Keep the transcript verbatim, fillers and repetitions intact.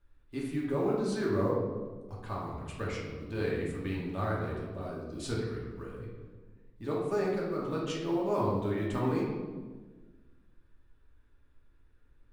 If you go into zero, a common expression of the day for being annihilated by the disintegrator ray, you don't think I'm going to let you go alone, do you, Tony?